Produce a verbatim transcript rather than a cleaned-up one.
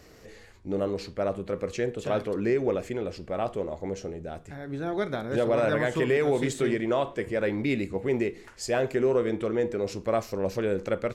non hanno superato il tre per cento, tra certo. l'altro l'E U alla fine l'ha superato o no? Come sono i dati? Eh, bisogna guardare, bisogna guardare perché anche l'E U ho visto sì, ieri notte che era in bilico, quindi se anche loro eventualmente non superassero la soglia del tre per cento